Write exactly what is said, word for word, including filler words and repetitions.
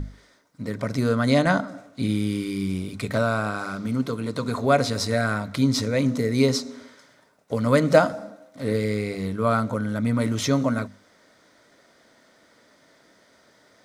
del partido de mañana y que cada minuto que le toque jugar, ya sea quince, veinte, diez o noventa, eh, lo hagan con la misma ilusión con la